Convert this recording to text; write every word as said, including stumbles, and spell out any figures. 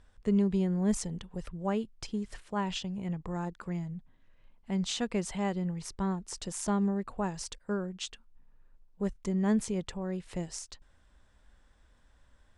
The Nubian listened with white teeth flashing in a broad grin, and shook his head in response to some request urged with denunciatory fist.